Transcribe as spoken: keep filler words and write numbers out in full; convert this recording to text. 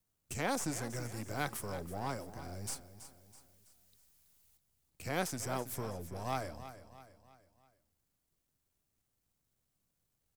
Cass isn't going to be back for a while, guys. Cass is out for a while.